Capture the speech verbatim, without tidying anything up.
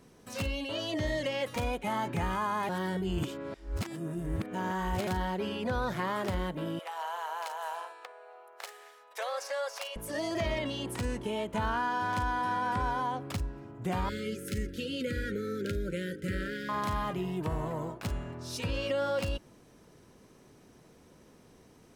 血に濡れて鏡深いりの花びら図書室で見つけた大好きな物語を白い